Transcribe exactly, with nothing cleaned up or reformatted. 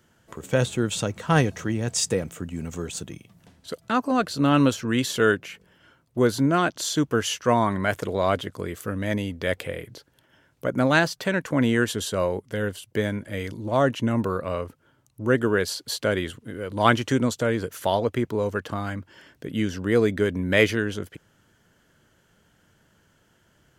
professor of psychiatry at Stanford University. So Alcoholics Anonymous research was not super strong methodologically for many decades. But in the last ten or twenty years or so, there's been a large number of rigorous studies, longitudinal studies that follow people over time, that use really good measures of people.